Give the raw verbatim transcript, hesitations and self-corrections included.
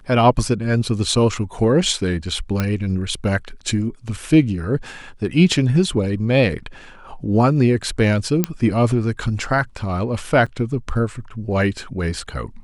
At opposite ends of the social course, they displayed in respect to the figure that each in his way made, one the expansive, the other the contractile effect of the perfect white waistcoat.